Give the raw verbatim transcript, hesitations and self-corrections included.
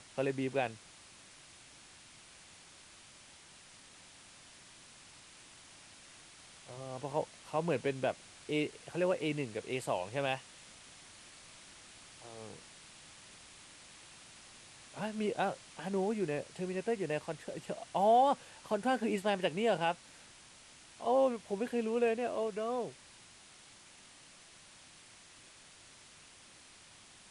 เขาเลยบีบกันเออเพราะเขาเขาเหมือนเป็นแบบเอเขาเรียกว่า เอ หนึ่งกับ เอ สองใช่ไหมเอออ่ะมีอ่ะฮานูอยู่ในเทอร์มินาเตอร์อยู่ในคอนอ๋อคอนทราคืออิสมามาจากนี่เหรอครับโอ้ผมไม่เคยรู้เลยเนี่ยโอ้ no